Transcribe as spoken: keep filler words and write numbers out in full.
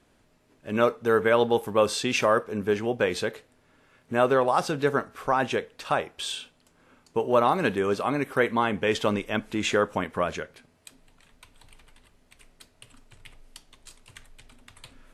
And note they're available for both C Sharp and Visual Basic. Now there are lots of different project types, but what I'm going to do is I'm going to create mine based on the empty SharePoint project.